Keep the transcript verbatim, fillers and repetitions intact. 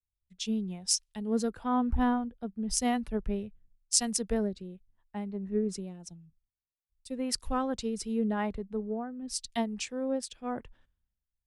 genius, and was a compound of misanthropy, sensibility, and enthusiasm. To these qualities he united the warmest and truest heart